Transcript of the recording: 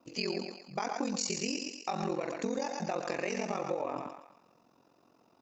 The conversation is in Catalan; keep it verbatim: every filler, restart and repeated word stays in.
va coincidir amb l'obertura del carrer de Balboa.